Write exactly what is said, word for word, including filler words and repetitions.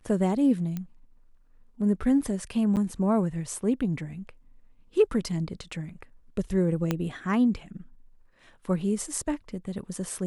So that evening, when the princess came once more with her sleeping drink, he pretended to drink, but threw it away behind him, for he suspected that it was a sleeping